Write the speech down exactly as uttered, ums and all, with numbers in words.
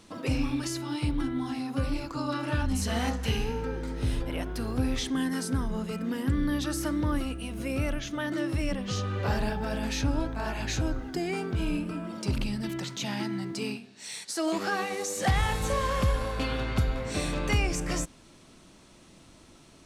Обіймами своїми мої вилікував рани. Це ти рятуєш мене знову від мене же самої. І віриш в мене, віриш. Пара-парашут, парашут ти мій, тільки не втрачай надій. Слухай серце, ти сказав.